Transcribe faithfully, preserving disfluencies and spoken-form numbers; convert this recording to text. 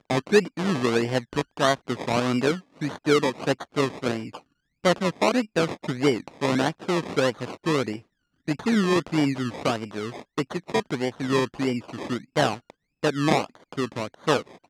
I could easily have picked off the Islander who stood at such close range, but I thought it best to wait for an actual threat hostility between Europeans and Savages. It's acceptable for Europeans to shoot south, but not to attack first.